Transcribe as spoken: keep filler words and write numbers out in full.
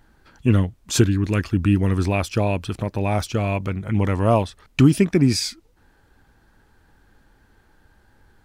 you know, City would likely be one of his last jobs, if not the last job, and, and whatever else. Do we think that he's